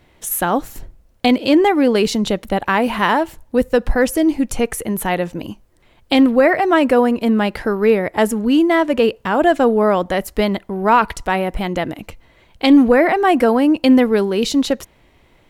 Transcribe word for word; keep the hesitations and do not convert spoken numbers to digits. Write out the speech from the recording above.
self and in the relationship that I have with the person who ticks inside of me. And where am I going in my career as we navigate out of a world that's been rocked by a pandemic? And where am I going in the relationships